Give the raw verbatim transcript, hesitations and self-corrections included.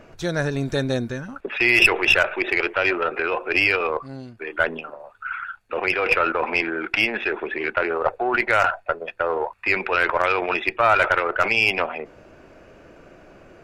del intendente, ¿no? Sí, yo fui ya fui secretario durante dos periodos, mm. del año dos mil ocho al dos mil quince, fui secretario de Obras Públicas, también he estado tiempo en el corredor municipal a cargo de caminos, y